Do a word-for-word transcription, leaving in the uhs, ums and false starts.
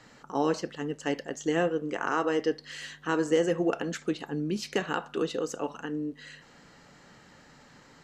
Auch ich habe lange Zeit als Lehrerin gearbeitet, habe sehr, sehr hohe Ansprüche an mich gehabt, durchaus auch an